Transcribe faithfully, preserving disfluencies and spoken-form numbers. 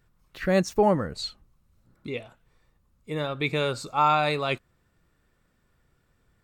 Transformers. Yeah. You know, because I like